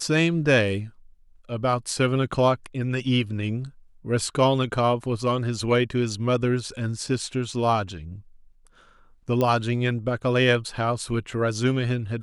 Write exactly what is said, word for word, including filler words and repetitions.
same day, about seven o'clock in the evening, Raskolnikov was on his way to his mother's and sister's lodging, the lodging in Bakaleev's house which Razumihin had